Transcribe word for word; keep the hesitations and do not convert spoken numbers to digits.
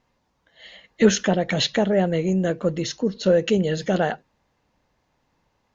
Euskara kaxkarrean egindako diskurtsoekin ez gara